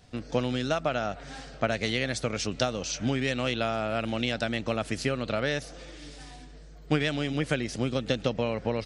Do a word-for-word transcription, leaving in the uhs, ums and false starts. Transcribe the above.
Con humildad para, para que lleguen estos resultados. Muy bien hoy la armonía también con la afición otra vez. Muy bien, muy, muy feliz, muy contento por, por los